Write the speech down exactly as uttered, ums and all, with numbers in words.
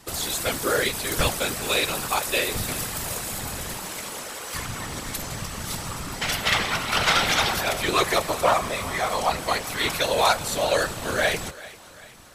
It's just temporary to help ventilate on hot days. Now, if you look up above me, we have a one point three kilowatt solar array.